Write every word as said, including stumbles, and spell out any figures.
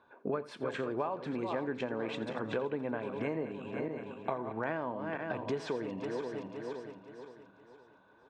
What's what's really wild to me is younger generations are building an identity around a disorientation.